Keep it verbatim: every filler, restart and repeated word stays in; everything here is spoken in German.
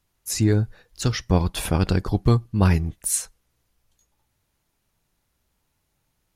Offizier zur Sportfördergruppe Mainz.